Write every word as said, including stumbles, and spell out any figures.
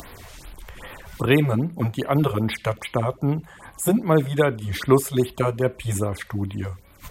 Bremen und die anderen Stadtstaaten sind mal wieder die Schlusslichter der PISA-Studie.